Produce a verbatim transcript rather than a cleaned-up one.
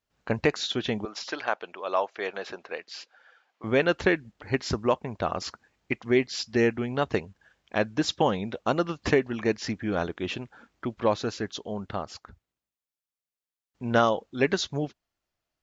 Context switching will still happen to allow fairness in threads. When a thread hits a blocking task, it waits there doing nothing. At this point, another thread will get C P U allocation to process its own task. Now, let us move